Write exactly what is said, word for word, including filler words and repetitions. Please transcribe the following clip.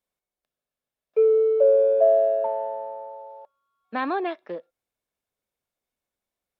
まもなく